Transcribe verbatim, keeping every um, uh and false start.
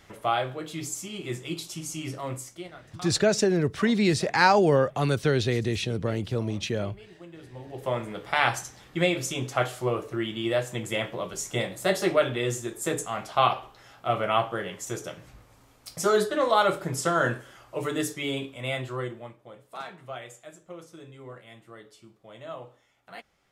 Five, what you see is H T C's own skin. On top Discussed it in a previous hour on the Thursday edition of the Brian Kilmeade Show. You made Windows mobile phones in the past. You may have seen TouchFlow three D. That's an example of a skin. Essentially what it is, is it sits on top of an operating system. So there's been a lot of concern over this being an Android one point five device as opposed to the newer Android two point oh. And I